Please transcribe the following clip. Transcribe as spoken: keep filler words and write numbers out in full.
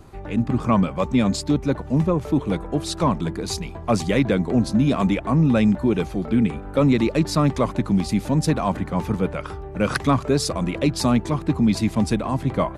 en programme wat nie aanstootlik, onwelvoeglik of skadelik is nie. As jy dink ons nie aan die aanlyn kode voldoen nie, kan jy die Uitsaai Klagtekommissie van Suid-Afrika verwittig. Rig klagtes aan die Uitsaai Klagtekommissie van Suid-Afrika